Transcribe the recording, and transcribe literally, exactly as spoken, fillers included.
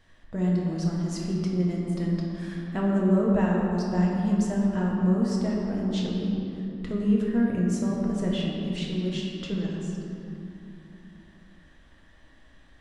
Brandon was on his feet in an instant, and with a low bow was backing himself out most deferentially to leave her in sole possession if she wished to rest.